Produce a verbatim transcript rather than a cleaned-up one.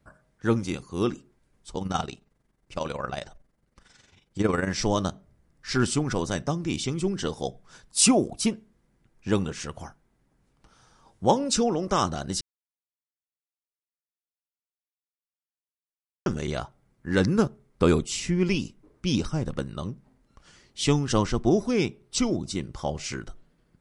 扔进河里，从那里漂流而来的。也有人说呢，是凶手在当地行凶之后就近扔的石块。王秋龙大胆的认为啊，人呢都有趋利避害的本能，凶手是不会就近抛尸的。